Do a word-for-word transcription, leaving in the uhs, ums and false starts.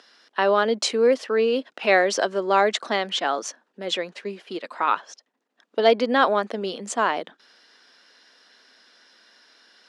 I wanted two or three pairs of the large clamshells, measuring three feet across, but I did not want the meat inside.